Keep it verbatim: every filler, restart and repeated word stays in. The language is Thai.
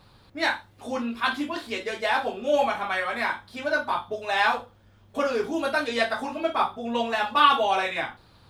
เนี่ยคุณพันทิปก็เขียนเยอะแยะผมโง่มาทำไมวะเนี่ยคิดว่าจะปรับปรุงแล้วคนอื่นพูดมาตั้งเยอะแยะแต่คุณก็ไม่ปรับปรุงโรงแรมบ้าบออะไรเนี่ย